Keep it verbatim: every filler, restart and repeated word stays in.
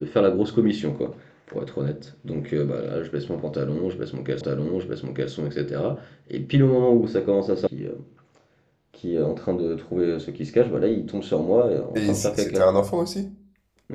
de faire la grosse commission, quoi, pour être honnête. Donc euh, bah, là, je baisse mon pantalon, je baisse mon caleçon, je baisse mon caleçon, et cetera. Et pile au moment où ça commence à sortir, euh, qui est en train de trouver ce qui se cache, voilà, il tombe sur moi et en train Et de faire c- c'était caca. un enfant aussi?